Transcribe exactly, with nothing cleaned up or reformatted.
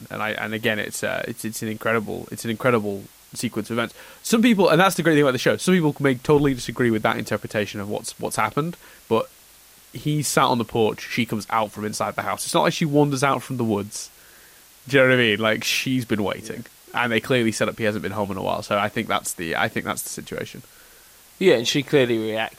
and I and again, it's uh, it's it's an incredible it's an incredible sequence of events. Some people, and that's the great thing about the show, some people may totally disagree with that interpretation of what's what's happened, but he sat on the porch, she comes out from inside the house. It's not like she wanders out from the woods. Do you know what I mean? Like, she's been waiting, yeah. and they clearly set up he hasn't been home in a while. So I think that's the I think that's the situation. Yeah, and she clearly reacts